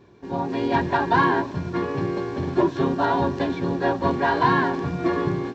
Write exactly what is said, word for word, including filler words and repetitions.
Vou me acabar, com chuva ou sem chuva eu vou pra lá.